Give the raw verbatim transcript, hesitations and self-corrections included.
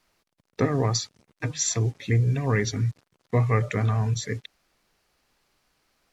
There was absolutely no reason for her to announce it.